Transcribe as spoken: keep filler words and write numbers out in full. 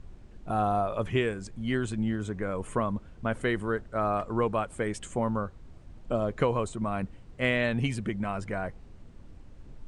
uh, of his years and years ago from my favorite uh, robot-faced former uh, co-host of mine, and he's a big Nas guy.